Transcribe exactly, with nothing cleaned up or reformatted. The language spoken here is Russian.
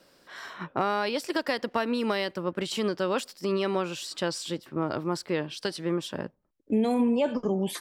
А есть ли какая-то помимо этого причина того, что ты не можешь сейчас жить в Мо в Москве? Что тебе мешает? Ну, мне грустно.